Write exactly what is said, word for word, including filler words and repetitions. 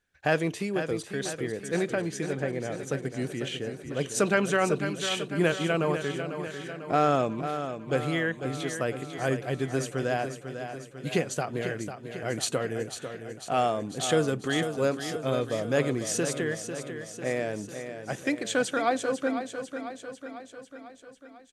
Having tea with Having those cursed spirits. Anytime, Anytime you see them hanging out, it's like the goofiest shit. Like sometimes they're on the beach, you know, you don't know what they're doing. Um, but here he's just like, I, I did this for that. You can't stop me. I already, I already started it. Um, it shows a brief glimpse of uh, Megumi's sister, and I think it shows her eyes open.